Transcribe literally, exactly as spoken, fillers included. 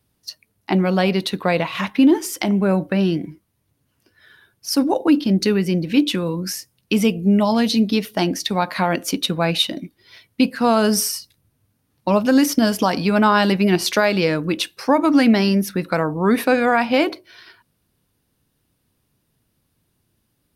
and related to greater happiness and well-being. So what we can do as individuals is acknowledge and give thanks to our current situation, because all of the listeners like you and I are living in Australia, which probably means we've got a roof over our head,